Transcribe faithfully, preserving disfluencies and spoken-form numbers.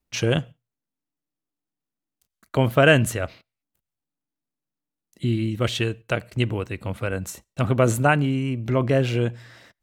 Czy konferencja. I właśnie tak nie było tej konferencji. Tam chyba znani blogerzy